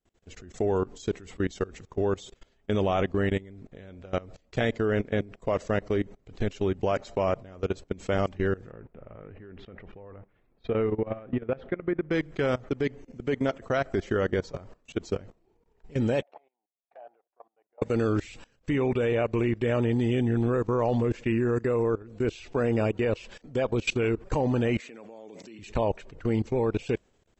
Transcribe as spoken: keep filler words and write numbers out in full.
industry for citrus research, of course, in the light of greening and, and uh, canker and, and, quite frankly, potentially black spot now that it's been found here or, uh, here in Central Florida. So, uh, you know, that's going to be the big, uh, the big, the big nut to crack this year, I guess I should say. And that came kind of from the governor's field day, I believe, down in the Indian River almost a year ago, or this spring, I guess. That was the culmination of all of these talks between Florida Citrus